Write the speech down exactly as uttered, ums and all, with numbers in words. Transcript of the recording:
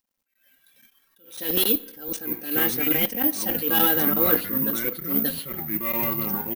Tot seguit, a uns centenars de metres, s'arribava de nou a la punt de sortida.